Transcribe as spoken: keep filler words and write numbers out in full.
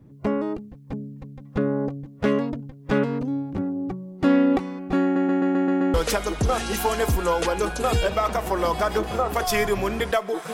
If only for no one, a back for Logado, Fachiri Mundi Dabu,